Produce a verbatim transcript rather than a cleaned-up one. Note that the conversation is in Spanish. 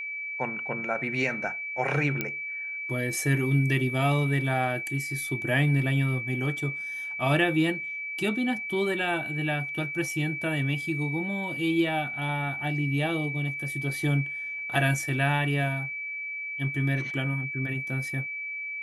con, con la vivienda. Horrible. Puede ser un derivado de la crisis subprime del año dos mil ocho. Ahora bien, ¿qué opinas tú de la, de la actual presidenta de México? ¿Cómo ella ha, ha lidiado con esta situación arancelaria en primer plano, en primera instancia?